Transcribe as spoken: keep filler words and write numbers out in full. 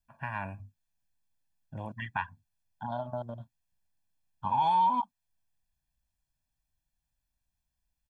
อ่าโหลดได้ปะเอออ๋อ